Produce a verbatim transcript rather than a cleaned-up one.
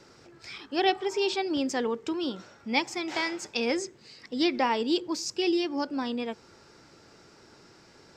Your appreciation means a lot to me. Next sentence is ये diary उसके लिए बहुत मायने रख